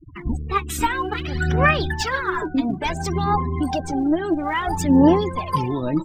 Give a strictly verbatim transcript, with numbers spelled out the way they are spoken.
That sounds like a great job! And best of all, you get to move around to music. Oh, I